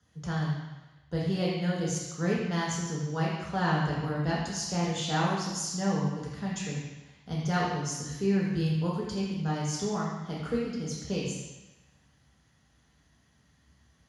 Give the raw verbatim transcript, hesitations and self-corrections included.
done, but he had noticed great masses of white cloud that were about to scatter showers of snow over the country, and doubtless the fear of being overtaken by a storm had quickened his pace.